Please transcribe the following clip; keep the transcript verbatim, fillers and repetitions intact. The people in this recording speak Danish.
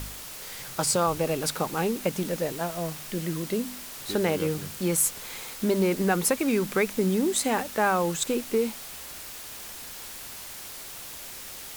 Og så hvad der ellers kommer, ikke? Adil og Daller og Dudleyhood, ikke? Sådan det er det jo. Yes. Men øh, nå, så kan vi jo break the news her. Der er jo sket det.